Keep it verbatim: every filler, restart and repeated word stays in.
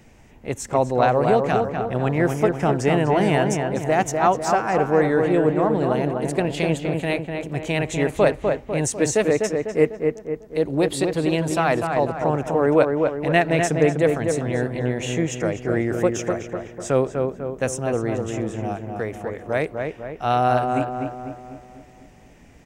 It's called it's the lateral, lateral heel counter. counter. And when your when foot your comes in and lands, lands if that's outside of where your heel would normally land, it's going to change the mechanic, mechanics of your foot. In specifics, it, it, it whips it to the inside. It's called a pronatory whip. And that makes a big difference in your, in your shoe strike or your foot strike. So, so that's another reason shoes are not great for you, right? Uh, the, the,